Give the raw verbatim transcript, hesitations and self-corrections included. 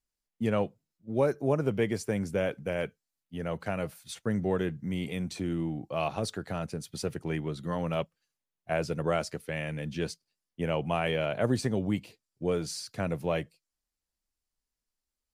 you know, what, one of the biggest things that, that, you know, kind of springboarded me into uh, Husker content specifically was growing up as a Nebraska fan, and just, you know, my, uh, every single week was kind of like